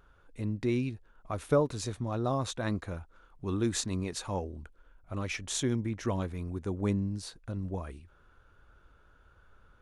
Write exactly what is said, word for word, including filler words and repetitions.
Indeed, I felt as if my last anchor were loosening its hold, and I should soon be driving with the winds and waves.